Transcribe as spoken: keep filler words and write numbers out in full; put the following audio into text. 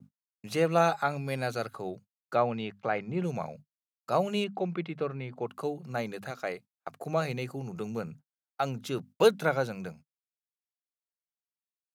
जेब्ला आं मेनेजारखौ गावनि क्लाइन्टनि रुमाव गावनि कम्पिटिटरनि क'टखौ नायनो थाखाय हाबखुमाहैनायखौ नुदोंमोन, आं जोबोद रागा जोंदों।